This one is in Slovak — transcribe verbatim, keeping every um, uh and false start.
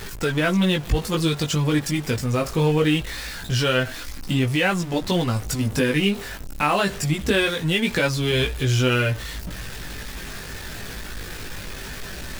To je viac menej potvrdzuje to, čo hovorí Twitter. Ten Zátko hovorí, že je viac botov na Twitteri, ale Twitter nevykazuje, že